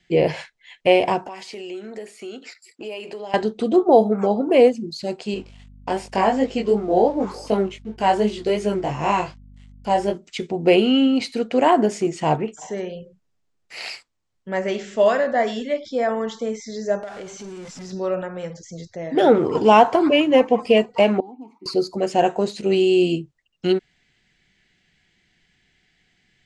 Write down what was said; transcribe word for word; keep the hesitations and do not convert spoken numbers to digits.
É a parte linda, assim, e aí do lado tudo morro, morro mesmo. Só que as casas aqui do morro são, tipo, casas de dois andar, casa, tipo, bem estruturada, assim, sabe? Sei. Mas aí fora da ilha que é onde tem esse, desaba- esse, esse desmoronamento assim de terra. Não, lá também, né? Porque é, é morro, as pessoas começaram a construir